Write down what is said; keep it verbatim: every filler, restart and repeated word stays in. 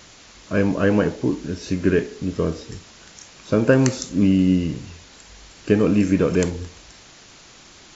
I I might put a cigarette, because sometimes we cannot live without them.